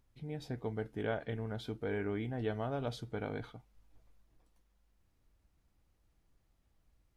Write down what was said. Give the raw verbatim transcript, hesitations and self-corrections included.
Ignia se convertirá en una superheroína llamada la Super Abeja.